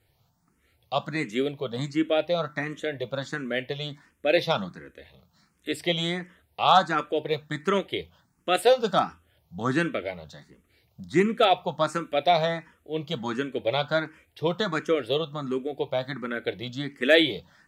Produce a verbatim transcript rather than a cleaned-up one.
اپنے جیون کو نہیں جی پاتے اور ٹینشن، ڈپریشن، مینٹلی پریشان ہوتے رہتے ہیں. اس کے لیے آج آپ کو اپنے پتروں کے پسند کا بھوجن پکانا چاہیے. جن کا آپ کو پسند پتا ہے ان کے بھوجن کو بنا کر چھوٹے بچوں اور ضرورت مند لوگوں کو پیکٹ بنا کر دیجیے، کھلائیے.